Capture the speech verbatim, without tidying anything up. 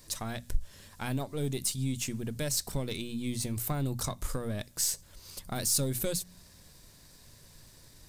type and upload it to YouTube with the best quality using Final Cut Pro X. Alright, so first